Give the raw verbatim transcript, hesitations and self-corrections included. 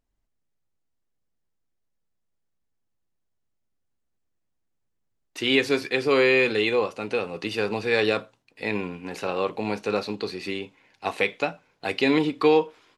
Sí, eso es, eso he leído bastante las noticias. No sé allá en El Salvador cómo está el asunto, si sí afecta. Aquí en México.